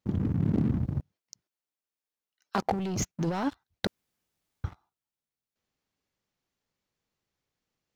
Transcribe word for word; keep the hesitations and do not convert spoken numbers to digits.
окулист два